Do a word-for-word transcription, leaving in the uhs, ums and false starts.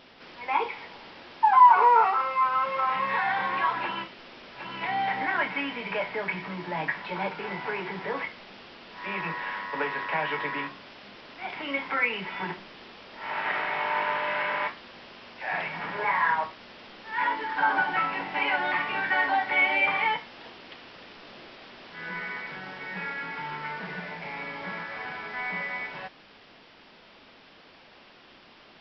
Legs? Now it's easy to get silky smooth legs. Gillette Venus Breathe has built it. Even the latest casualty being Gillette Venus Breathe with... Okay. Now. I just wanna make you feel like you never did.